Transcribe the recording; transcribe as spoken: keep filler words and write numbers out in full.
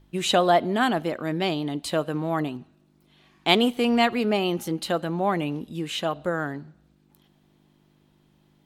You shall let none of it remain until the morning. Anything that remains until the morning you shall burn.